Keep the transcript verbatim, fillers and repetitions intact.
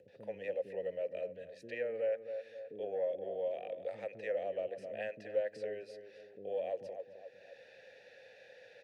kommer hela frågan med att administrera det och, och hantera alla liksom anti-vaxxers och allt sånt.